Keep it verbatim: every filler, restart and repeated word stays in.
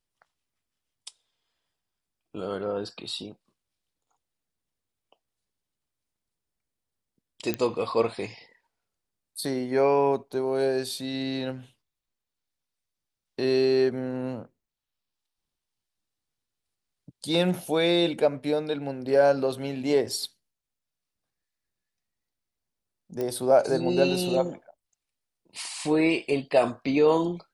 La verdad es que sí. Te toca, Jorge. Sí, yo te voy a decir, em, ¿quién fue el campeón del Mundial dos mil diez de Suda- del Mundial de ¿Quién Sudáfrica? fue el campeón?